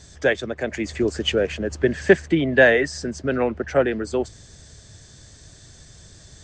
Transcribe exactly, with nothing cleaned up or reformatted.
update on the country's fuel situation. It's been fifteen days since Mineral and Petroleum Resources